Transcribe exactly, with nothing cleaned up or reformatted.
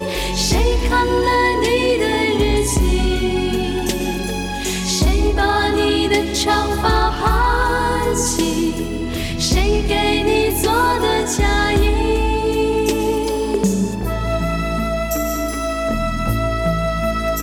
谁看了你的日记？谁把你的长发盘起？谁给你做的嫁衣？